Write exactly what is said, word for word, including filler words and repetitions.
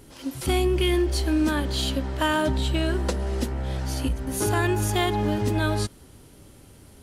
Been thinking too much about you. See the sunset with no